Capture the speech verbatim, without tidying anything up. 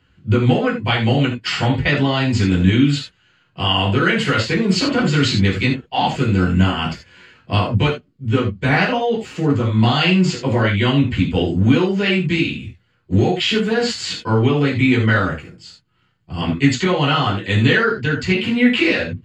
the moment-by-moment Trump headlines in the news, uh, they're interesting, and sometimes they're significant. Often they're not. Uh, but the battle for the minds of our young people, will they be woke-chivists or will they be Americans? Um, it's going on, and they're they're taking your kid